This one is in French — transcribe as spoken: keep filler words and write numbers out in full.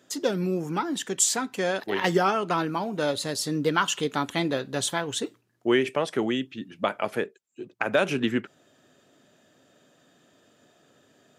d'un mouvement. Est-ce que tu sens qu'ailleurs oui. dans le monde, c'est une démarche qui est en train de, de se faire aussi? Oui, je pense que oui. Puis, ben, en fait, à date, je l'ai vu